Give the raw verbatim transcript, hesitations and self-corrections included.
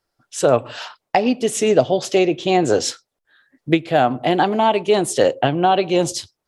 So I hate to see the whole state of Kansas become, and I'm not against it. I'm not against